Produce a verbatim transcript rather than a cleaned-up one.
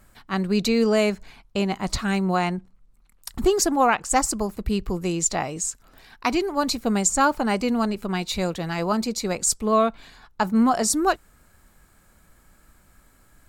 And we do live in a time when things are more accessible for people these days. I didn't want it for myself, and I didn't want it for my children. I wanted to explore as much